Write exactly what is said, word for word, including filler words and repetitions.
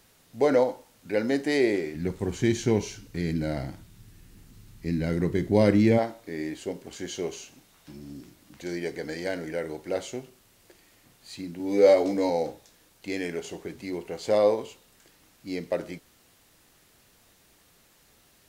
Bueno, realmente los procesos en la, en la agropecuaria eh, son procesos, yo diría que a mediano y largo plazo. Sin duda uno tiene los objetivos trazados y en particular